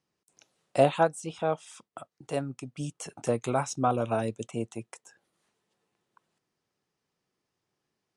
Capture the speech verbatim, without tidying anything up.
Er hat sich auf dem Gebiet der Glasmalerei betätigt.